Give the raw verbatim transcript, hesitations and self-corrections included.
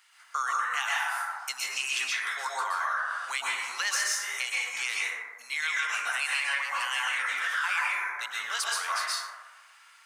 or an F in the agent report card. When you list and you get nearly ninety-nine point nine or even higher than your list price,